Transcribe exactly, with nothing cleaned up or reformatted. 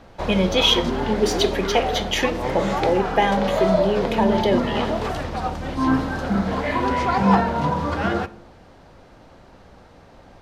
In addition, he was to protect a troop convoy bound for New Caledonia.